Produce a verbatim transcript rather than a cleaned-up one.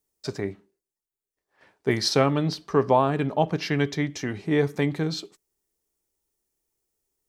capacity. These sermons provide an opportunity to hear thinkers